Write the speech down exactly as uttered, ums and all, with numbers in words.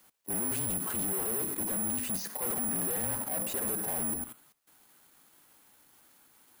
Le logis du prieuré est un édifice quadrangulaire en pierre de taille.